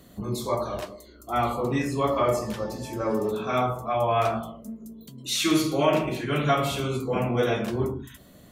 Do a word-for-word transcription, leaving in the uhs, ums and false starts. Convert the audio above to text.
glutes workout. Uh, for these workouts in particular, we will have our shoes on. If you don't have shoes on, well and good.